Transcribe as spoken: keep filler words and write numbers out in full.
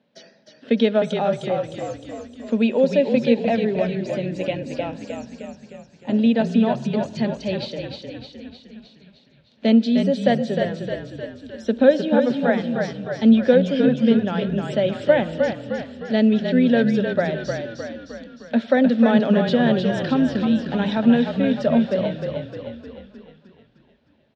Forgive us our sins, for we also forgive everyone who sins against us. And lead us not into temptation. Then Jesus said to them, suppose you have a friend, and you go to him at midnight and say, Friend, lend me three loaves of bread. A friend of mine on a journey has come to me, and I have no food to offer him.